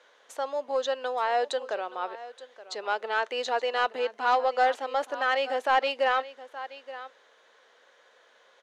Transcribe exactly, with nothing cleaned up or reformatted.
સમૂહ ભોજનનું આયોજન કરવામાં આવ્યું, જેમાં જ્ઞાતિ જાતિના ભેદભાવ વગર સમસ્ત નારી ઘસારી ગ્રામ